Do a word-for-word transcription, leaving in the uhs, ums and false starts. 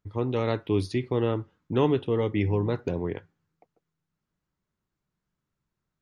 امکان دارد دزدی کنم نام تو را بی حرمت نمایم.